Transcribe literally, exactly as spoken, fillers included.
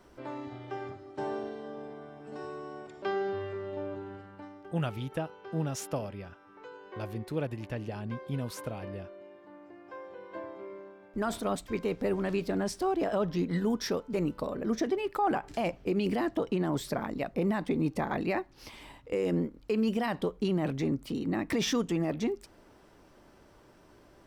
Una vita, una storia. L'avventura degli italiani in Australia. Nostro ospite per Una vita e una storia oggi Lucio De Nicola. Lucio De Nicola è emigrato in Australia, è nato in Italia, è emigrato in Argentina, cresciuto in Argentina.